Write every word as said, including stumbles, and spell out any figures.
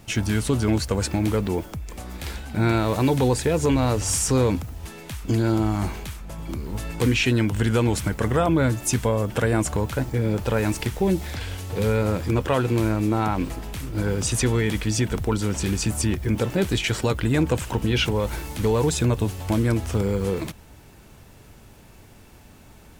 в тысяча девятьсот девяносто восьмом году. Оно было связано с помещением вредоносной программы типа троянского, троянский конь, направленная на сетевые реквизиты пользователей сети интернет из числа клиентов крупнейшего в Беларуси на тот момент